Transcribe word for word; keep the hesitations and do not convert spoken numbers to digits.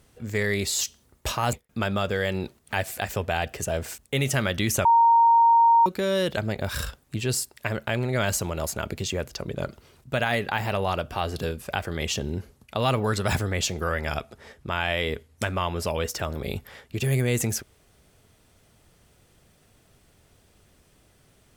very positive. My mother, and I, I feel bad because I've, anytime I do something so good, I'm like, ugh, you just, I'm, I'm going to go ask someone else now because you have to tell me that. But I, I had a lot of positive affirmation, a lot of words of affirmation growing up. My, my mom was always telling me, you're doing amazing.